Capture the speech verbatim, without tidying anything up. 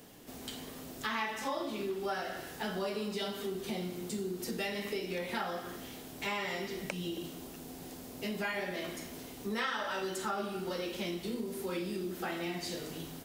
I have told you what avoiding junk food can do to benefit your health and the environment. Now I will tell you what it can do for you financially.